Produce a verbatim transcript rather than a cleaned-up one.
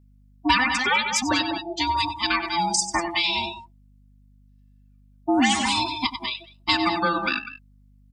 There are times when doing interviews for me really hit me in the moment.